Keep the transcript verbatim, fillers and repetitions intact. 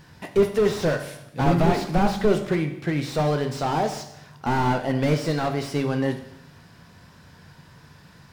If there's surf. Uh, Vas- Vasco's pretty pretty solid in size. Uh, and Mason, obviously, when they're